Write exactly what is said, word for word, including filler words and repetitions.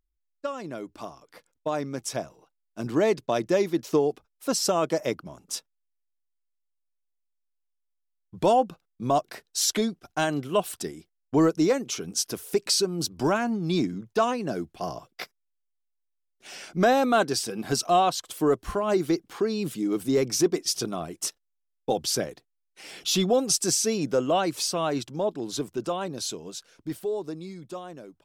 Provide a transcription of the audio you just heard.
Dino Park by Mattel and read by David Thorpe for Saga Egmont. Bob, Muck, Scoop and Lofty were at the entrance to Fixham's brand new Dino Park. Mayor Madison has asked for a private preview of the exhibits tonight, Bob said. She wants to see the life-sized models of the dinosaurs before the new Dino Park.